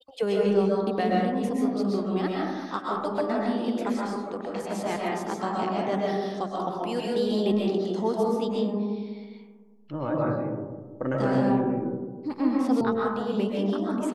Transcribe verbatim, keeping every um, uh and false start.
enjoy gitu dibanding sebelum-sebelumnya aku tuh pernah di infrastruktur as a service atau kayak model cloud computing, dedicated hosting. Oh, I see. Pernah kerja di situ juga? Mhm, sebelum aku di banking aku di